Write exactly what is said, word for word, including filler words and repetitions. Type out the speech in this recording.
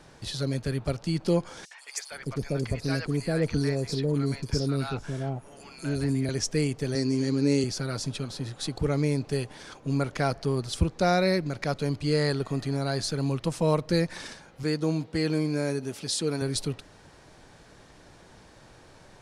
decisamente ripartito e che sta ripartendo anche in Italia, quindi lei sicuramente sarà un real estate, lending M and A sarà sicuramente un mercato da sfruttare, il mercato N P L continuerà a essere molto forte, vedo un pelo in deflessione le ristrutture